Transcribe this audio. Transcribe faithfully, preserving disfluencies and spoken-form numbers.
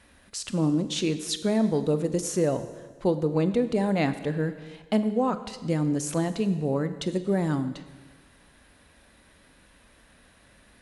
Next moment she had scrambled over the sill, pulled the window down after her, and walked down the slanting board to the ground.